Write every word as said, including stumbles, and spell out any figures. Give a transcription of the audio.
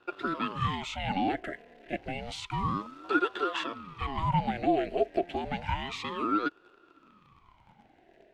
Plumbing A C and electric. It means skill, dedication, and not only knowing what the plumbing A C